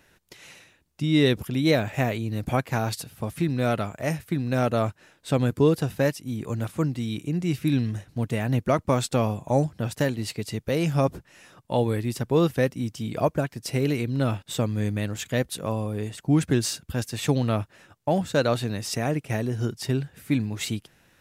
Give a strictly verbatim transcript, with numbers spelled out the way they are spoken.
De brillerer her i en podcast for filmnørder af filmnørder, som både tager fat i underfundige indie-film, moderne blockbuster og nostalgiske tilbagehop. Og de tager både fat i de oplagte taleemner som manuskript og skuespilspræstationer, og så er der også en særlig kærlighed til filmmusik.